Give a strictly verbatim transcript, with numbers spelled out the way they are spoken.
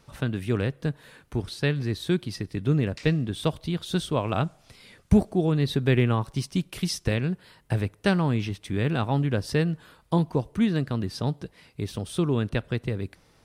enfin de violettes, pour celles et ceux qui s'étaient donné la peine de sortir ce soir-là. Pour couronner ce bel élan artistique, Christelle, avec talent et gestuelle, a rendu la scène encore plus incandescente et son solo interprété avec